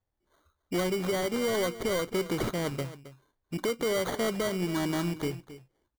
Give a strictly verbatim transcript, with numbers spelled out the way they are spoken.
Walijaliwa wakiwa watoto saba. Mtoto wa saba ni mwanamke.